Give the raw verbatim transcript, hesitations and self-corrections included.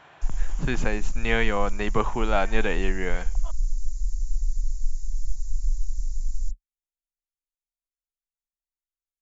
So it's like it's near your neighbourhood lah, near the area.